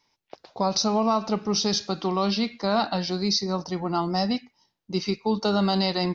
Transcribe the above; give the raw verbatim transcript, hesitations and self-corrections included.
Qualsevol altre procés patològic que, a judici del tribunal mèdic, dificulte de manera